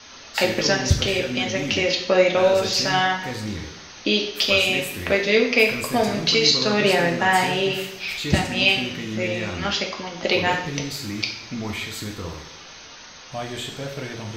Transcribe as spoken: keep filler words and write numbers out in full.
Hay personas que piensan que es poderosa y que, pues yo digo que con mucha historia, ¿verdad? Y también, de, no sé, como intrigante.